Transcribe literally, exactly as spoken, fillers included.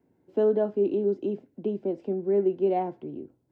Philadelphia Eagles defense can really get after you.